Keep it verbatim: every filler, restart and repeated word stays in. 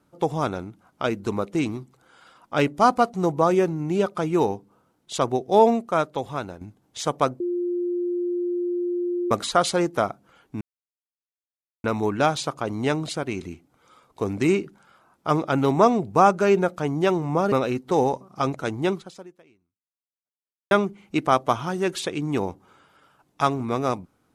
totohanan ay dumating, ay papatnubayan niya kayo sa buong katotohanan sa pag magsasalita na mula sa kanyang sarili, kundi ang anumang bagay na kanyang mga ito ang kanyang sasalitain. Kanyang ipapahayag sa inyo ang mga